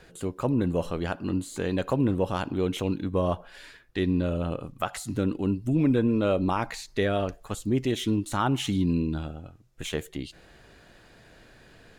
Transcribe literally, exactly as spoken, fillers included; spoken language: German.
zur kommenden Woche. Wir hatten uns, in der kommenden Woche hatten wir uns schon über den äh, wachsenden und boomenden äh, Markt der kosmetischen Zahnschienen äh, beschäftigt.